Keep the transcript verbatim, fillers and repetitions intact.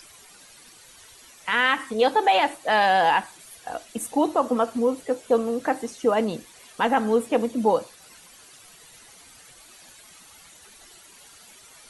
Ah, sim, eu também as- ah, as- escuto algumas músicas que eu nunca assisti o anime, mas a música é muito boa.